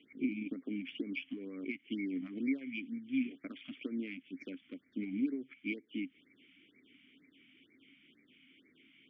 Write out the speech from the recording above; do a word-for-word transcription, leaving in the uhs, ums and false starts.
и знакомы всем, что эти влияния идеи распространяются часто по всему миру, и эти